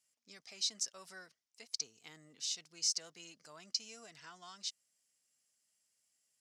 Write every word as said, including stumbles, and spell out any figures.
your patient's over fifty, and should we still be going to you, and how long? Sh-